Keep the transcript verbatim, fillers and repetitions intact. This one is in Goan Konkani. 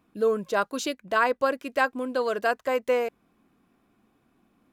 लोणच्या कुशीक डायपर कित्याक म्हूण दवरतात काय ते?